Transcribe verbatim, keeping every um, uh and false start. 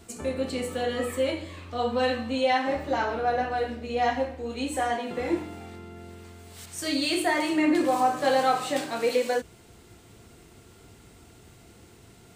इस पे कुछ इस तरह से वर्क दिया है, फ्लावर वाला वर्क दिया है पूरी साड़ी पे। सो so, ये साड़ी में भी बहुत कलर ऑप्शन अवेलेबल